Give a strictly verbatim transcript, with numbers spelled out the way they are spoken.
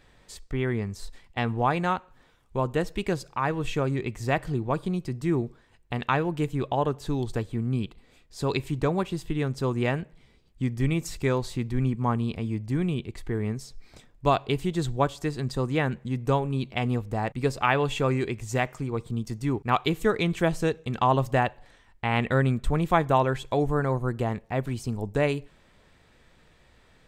experience. And why not? Well, that's because I will show you exactly what you need to do, and I will give you all the tools that you need. So if you don't watch this video until the end, you do need skills, you do need money, and you do need experience. But if you just watch this until the end, you don't need any of that, because I will show you exactly what you need to do. Now, if you're interested in all of that and earning twenty-five dollars over and over again every single day,